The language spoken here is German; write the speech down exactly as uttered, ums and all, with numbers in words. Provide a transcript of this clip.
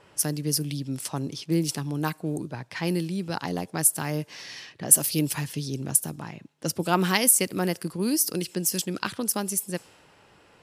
sein, die wir so lieben, von Ich will nicht nach Monaco über Keine Liebe, I like my style. Da ist auf jeden Fall für jeden was dabei. Das Programm heißt, sie hat immer nett gegrüßt und ich bin zwischen dem achtundzwanzigsten September